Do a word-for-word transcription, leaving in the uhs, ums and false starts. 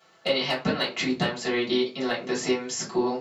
and it happened like three times already in like the same school